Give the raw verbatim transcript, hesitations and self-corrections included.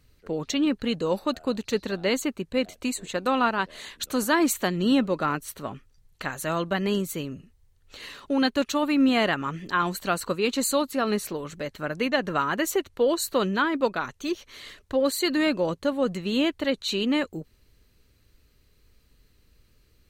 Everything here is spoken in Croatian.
Počinje pri dohotku od četrdeset pet tisuća dolara, što zaista nije bogatstvo, kazao Albanese. Unatoč ovim mjerama, Australsko vijeće socijalne službe tvrdi da dvadeset posto najbogatijih posjeduje gotovo dvije trećine u